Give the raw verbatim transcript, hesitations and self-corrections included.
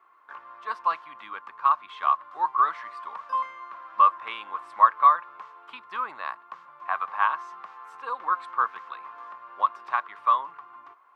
just like you do at the coffee shop or grocery store. Love paying with SmartCard? Keep doing that. Have a pass? Still works perfectly. Want to tap your phone?